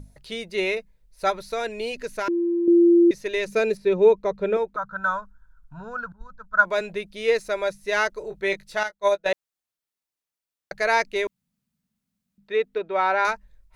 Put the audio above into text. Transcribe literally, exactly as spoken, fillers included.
आँखि जे सबसँ नीक सांख्यिकीय विश्लेषण सेहो कखनहु कखनहु मूलभूत प्रबंधकीय समस्याक उपेक्षा कऽ दैत अछि जकरा केवल नेतृत्व द्वारा